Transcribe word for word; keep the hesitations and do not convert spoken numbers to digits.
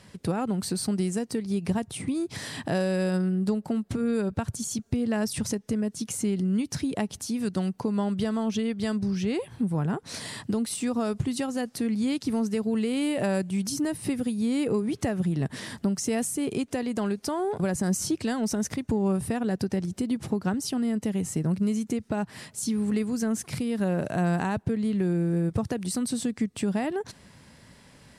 Donc ce sont des ateliers gratuits, euh, donc on peut participer là sur cette thématique, c'est Nutri-Active, donc comment bien manger, bien bouger, voilà. Donc sur euh, plusieurs ateliers qui vont se dérouler euh, du dix-neuf février au huit avril. Donc c'est assez étalé dans le temps, voilà, c'est un cycle, hein. On s'inscrit pour faire la totalité du programme si on est intéressé. Donc n'hésitez pas, si vous voulez vous inscrire, euh, à appeler le portable du Centre socio-culturel.